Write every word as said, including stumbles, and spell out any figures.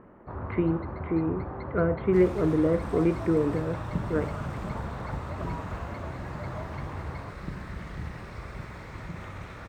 Three, three, uh, three leg on the left, only two on the right.